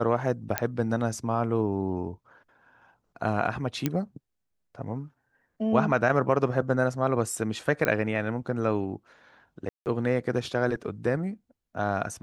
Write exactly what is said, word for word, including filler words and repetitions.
واحد بحب ان انا اسمع له آه، احمد شيبة. تمام. امم. واحمد عامر برضه بحب ان انا اسمع له، بس مش فاكر اغاني يعني. ممكن لو لقيت اغنيه كده اشتغلت قدامي آه، اسمع